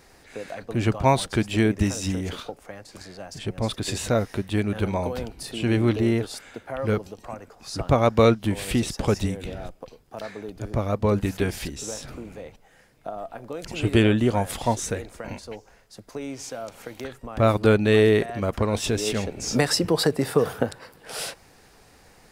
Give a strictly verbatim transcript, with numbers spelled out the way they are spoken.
que je pense que Dieu désire. Je pense que c'est ça que Dieu nous demande. Je vais vous lire le, le parabole du fils prodigue, la parabole des deux fils. Je vais le lire en français. Pardonnez ma prononciation. Merci pour cet effort.